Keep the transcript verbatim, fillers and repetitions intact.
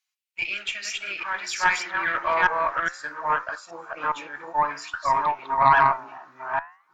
The interesting part is right in your overall earth and what a full featured voice going around.